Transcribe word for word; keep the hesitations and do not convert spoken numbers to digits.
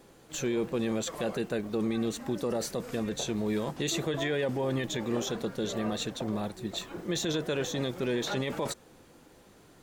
Czują, ponieważ kwiaty tak do minus półtora stopnia wytrzymują. Jeśli chodzi o jabłonie czy grusze, to też nie ma się czym martwić. Myślę, że te rośliny, które jeszcze nie powstały,